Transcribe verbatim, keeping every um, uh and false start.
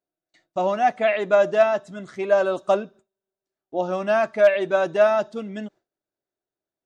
فهناك عبادات من خلال القلب، وهناك عبادات من